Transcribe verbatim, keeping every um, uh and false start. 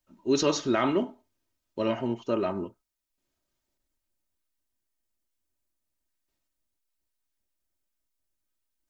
ويصي وصف اللي عامله ولا محمود مختار اللي عامله؟